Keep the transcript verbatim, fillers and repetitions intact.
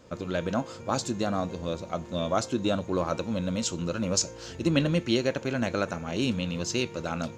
අතුරු ලැබෙනවා වාස්තු විද්‍යාන වාස්තු විද්‍යානුකූලව හදපු මෙන්න මේ සුන්දර නිවස. ඉතින් මෙන්න මේ පියගැට පෙළ නැගලා තමයි මේ නිවසේ ප්‍රධාන